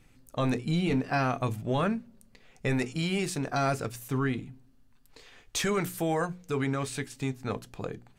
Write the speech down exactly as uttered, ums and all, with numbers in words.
on the E and A of one, and the E's and A's of three. Two and four, there'll be no sixteenth notes played.